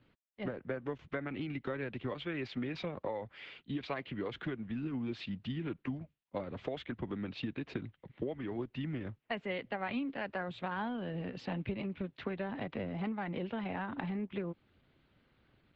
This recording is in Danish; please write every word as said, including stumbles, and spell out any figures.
Ja. Hvad, hvad, hvad, hvad man egentlig gør der. Det kan jo også være sms'er, og i og for sig kan vi også køre den videre ud og sige de eller du, og er der forskel på, hvad man siger det til? Og bruger vi overhovedet de mere? Altså, der var en, der, der jo svarede uh, Søren Pind ind på Twitter, at uh, han var en ældre herre, og han blev